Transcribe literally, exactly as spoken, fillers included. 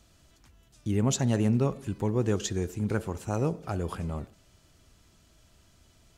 Iremos añadiendo el polvo de óxido de zinc reforzado al eugenol.